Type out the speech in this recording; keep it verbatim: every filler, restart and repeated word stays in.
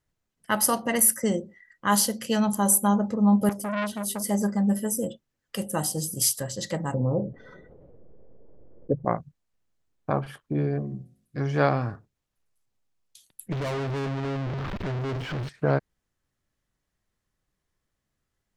Há pessoal que parece que acha que eu não faço nada por não partilhar nas redes sociais o que ando a fazer. O que é que tu achas disto? Tu achas que é normal? Epá, sabes que eu já, já usei muito as redes sociais